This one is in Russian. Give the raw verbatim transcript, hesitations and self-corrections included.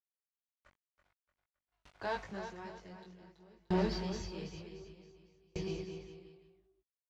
Как назвать эту методику всей серии?